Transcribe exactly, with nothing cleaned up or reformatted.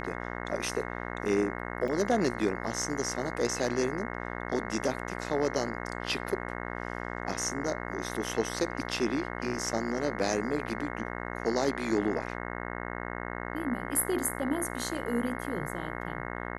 diyor. Ya işte e, o nedenle diyorum aslında sanat eserlerinin o didaktik havadan çıkıp aslında işte o sosyal içeriği insanlara verme gibi dü- kolay bir yolu var. Değil mi? İster istemez bir şey öğretiyor zaten.